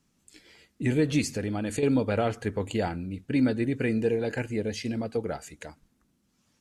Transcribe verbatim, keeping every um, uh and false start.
Il regista rimane fermo per altri pochi anni prima di riprendere la carriera cinematografica.